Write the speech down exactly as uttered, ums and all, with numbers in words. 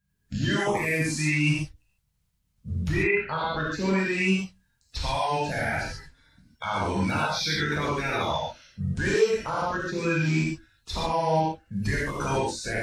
U N C, big opportunity, tall task. I will not sugarcoat that at all. Big opportunity, tall, difficult step.